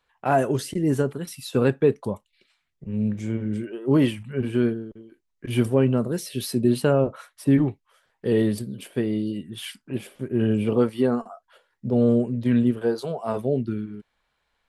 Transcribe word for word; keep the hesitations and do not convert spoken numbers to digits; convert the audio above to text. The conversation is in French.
Ah, aussi les adresses, ils se répètent, quoi. Mm, je- je- oui, je, je, je vois une adresse, je sais déjà c'est où. Et je je fais, je, je- je reviens dans d'une livraison avant de,